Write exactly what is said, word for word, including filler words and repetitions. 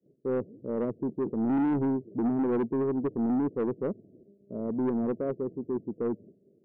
तो राशि की समन्वय हुई डिमांड वेरिफिकेशन के संबंधी सर्विस है। अभी हमारे पास ऐसी कोई शिकायत